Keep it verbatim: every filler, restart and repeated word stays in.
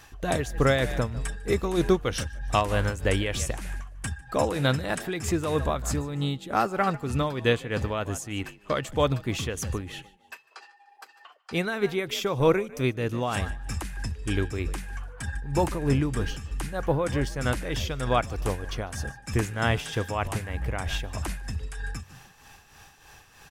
Та й з проектом. І коли тупиш, але не здаєшся. Коли на Нетфліксі залипав цілу ніч, а зранку знову йдеш рятувати світ, хоч подумки ще спиш. І навіть якщо горить твій дедлайн, люби. Бо коли любиш, не погоджуєшся на те, що не варто твого часу. Ти знаєш, що вартий найкращого.